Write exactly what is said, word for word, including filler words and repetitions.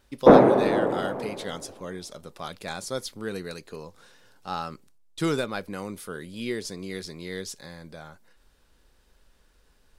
people that were there are Patreon supporters of the podcast. So that's really, really cool. Um, two of them I've known for years and years and years. And uh,